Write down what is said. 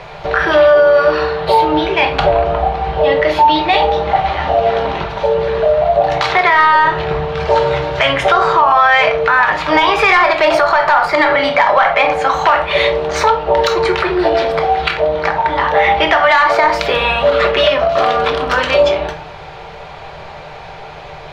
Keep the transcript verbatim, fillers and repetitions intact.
ke sembilan. Yang ke sembilan kita ada. Tada! Pencil hot. Ah, sebenarnya saya dah ada pencil hot tau. Saya nak beli dakwat pencil hot. So, cuba ni je. Tapi tak apalah. Dia tak boleh asing-asing. Tapi um, boleh je.